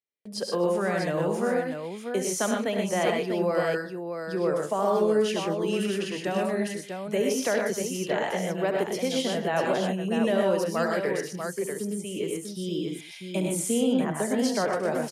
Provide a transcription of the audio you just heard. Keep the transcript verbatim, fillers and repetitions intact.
over and over and over is something that your your followers, your believers, your donors, they start to see that, and the repetition of that. I mean, we know as marketers, consistency is key, and in seeing that, they're going to start to